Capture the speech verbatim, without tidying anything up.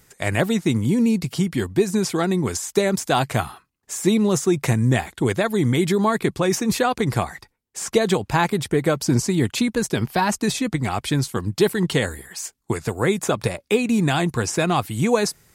and everything you need to keep your business running with Stamps dot com. Seamlessly connect with every major marketplace and shopping cart. Schedule package pickups and see your cheapest and fastest shipping options from different carriers with rates up to eighty-nine percent off U S